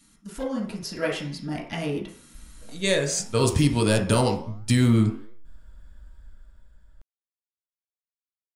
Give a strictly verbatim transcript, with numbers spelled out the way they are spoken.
The following considerations may aid. Yes, those people that don't do